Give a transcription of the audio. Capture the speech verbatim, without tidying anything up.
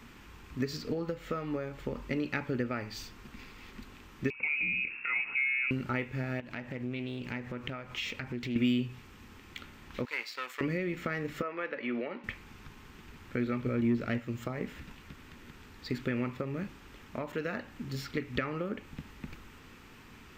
This is all the firmware for any Apple device. This is iPad, iPad mini, iPod Touch, Apple T V. Okay, so from here we find the firmware that you want. For example, I'll use iPhone five, six point one firmware. After that, just click download.